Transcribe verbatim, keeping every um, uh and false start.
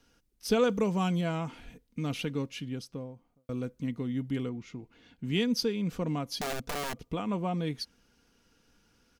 celebrowania naszego trzydziestoletniego jubileuszu. Więcej informacji na temat planowanych